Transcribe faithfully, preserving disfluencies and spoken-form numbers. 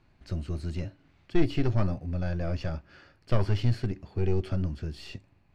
正说之见。这一期的话呢，我们来聊一下造车新势力回流传统车企。